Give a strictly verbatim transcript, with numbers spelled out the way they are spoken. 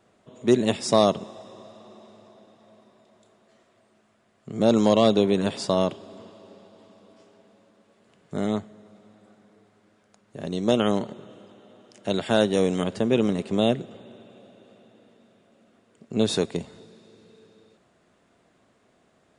بالإحصار. ما المراد بالإحصار؟ ها؟ يعني منع الحاج أو المعتمر من إكمال نسكه.